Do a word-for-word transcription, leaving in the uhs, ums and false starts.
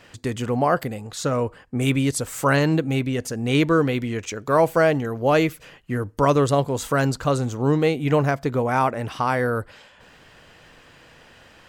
digital marketing. So maybe it's a friend, maybe it's a neighbor, maybe it's your girlfriend, your wife, your brother's, uncle's, friend's, cousin's roommate. You don't have to go out and hire